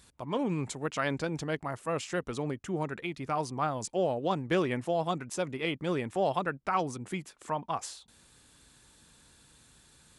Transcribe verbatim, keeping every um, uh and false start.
The moon, to which I intend to make my first trip, is only two hundred eighty thousand miles, or one billion four hundred seventy-eight million four hundred thousand feet from us.